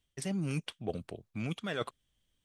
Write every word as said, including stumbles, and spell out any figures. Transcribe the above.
Mas é muito bom, pô. Muito melhor que.